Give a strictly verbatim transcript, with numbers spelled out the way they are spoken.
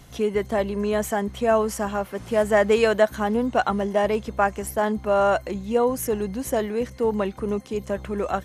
کې د تعلیمي اسانتیاو، صحافتي ازادۍ او د قانون په عملدارۍ کې پاکستان په یو سلو دوه څلوېښتو ملکونو کې تر ټولو